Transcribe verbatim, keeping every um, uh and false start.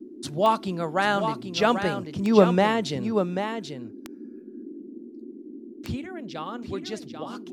walking around walking and jumping. Around and Can you jumping. imagine? Can you imagine? Peter and John Peter were just John walking